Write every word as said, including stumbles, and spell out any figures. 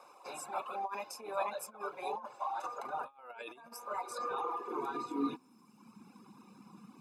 It's making one or two and it's moving. Alrighty.